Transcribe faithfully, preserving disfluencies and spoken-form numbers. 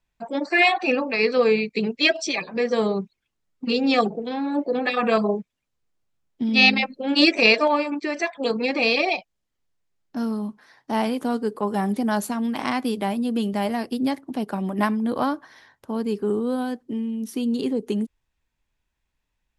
Cũng khác thì lúc đấy rồi tính tiếp chị ạ. Bây giờ nghĩ nhiều cũng cũng đau đầu. Ừ. Như em em cũng nghĩ thế thôi, em chưa chắc được như thế. Ừ, đấy thì thôi cứ cố gắng cho nó xong đã, thì đấy như mình thấy là ít nhất cũng phải còn một năm nữa. Thôi thì cứ ừm, suy nghĩ rồi tính